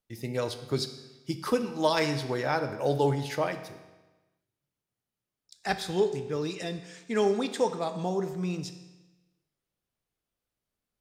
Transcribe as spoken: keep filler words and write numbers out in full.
Anything else? Because he couldn't lie his way out of it, although he tried to. Absolutely, Billy. And, you know, when we talk about motive means